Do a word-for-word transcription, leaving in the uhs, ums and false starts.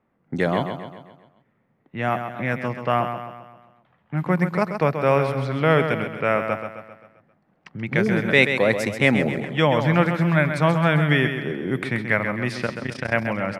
Joo. Ja, ja tota... Mä koitin katsoa, että olisin sen löytänyt täältä. Mikä se... Veikko etsi Hemulia. Joo, siinä on semmoinen, se on semmoinen hyvin yksinkertainen, missä, missä Hemulia on